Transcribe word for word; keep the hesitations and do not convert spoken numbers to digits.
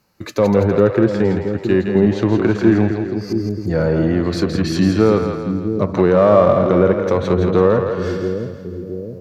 o que está ao meu redor crescendo, porque com isso eu vou crescer junto. E aí você precisa apoiar a galera que está ao seu redor